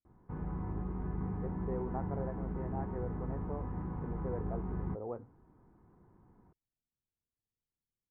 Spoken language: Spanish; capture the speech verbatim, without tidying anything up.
Este, una carrera que no tiene nada que ver con eso, tengo que ver cálculo, pero bueno.